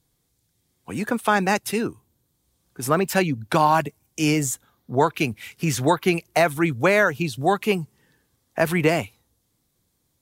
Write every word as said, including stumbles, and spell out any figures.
Well, you can find that too. Because let me tell you, God is working. He's working everywhere. He's working every day.